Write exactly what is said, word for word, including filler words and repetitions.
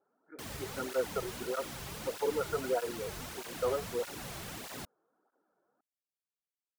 Assemblees territorials de forma assembleària i consultiva.